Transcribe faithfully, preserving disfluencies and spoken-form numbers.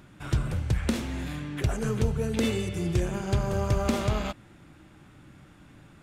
കനവുകൾ നീതി ഞാൻ